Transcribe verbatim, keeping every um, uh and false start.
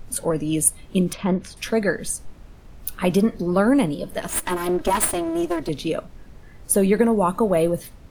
or these intense triggers. I didn't learn any of this, and I'm guessing neither did you. So you're going to walk away with